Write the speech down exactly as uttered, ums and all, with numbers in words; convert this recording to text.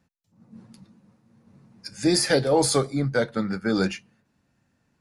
This had also impact on the village.